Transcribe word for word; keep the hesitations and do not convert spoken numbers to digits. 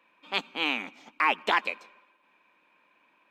I got it.